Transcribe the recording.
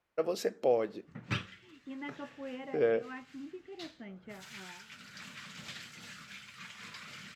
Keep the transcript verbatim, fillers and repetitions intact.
você pode. E na capoeira, é. eu acho muito interessante a... a...